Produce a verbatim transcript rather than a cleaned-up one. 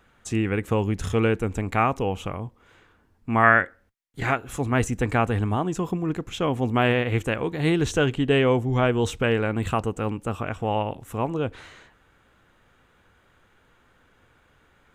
Zie, weet ik veel, Ruud Gullit en Ten Kate of zo. Maar ja, volgens mij is die Ten Kate helemaal niet zo'n moeilijke persoon. Volgens mij heeft hij ook een hele sterke ideeën over hoe hij wil spelen. En hij gaat dat dan toch echt wel veranderen.